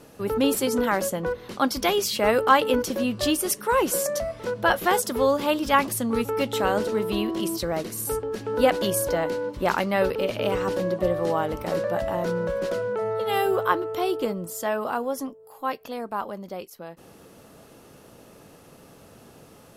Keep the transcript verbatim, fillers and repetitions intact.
With me, Susan Harrison. On today's show, I interview Jesus Christ. But first of all, Hayley Danks and Ruth Goodchild review Easter eggs. Yep, Easter. Yeah, I know it, it happened a bit of a while ago, but, um, you know, I'm a pagan, so I wasn't quite clear about when the dates were.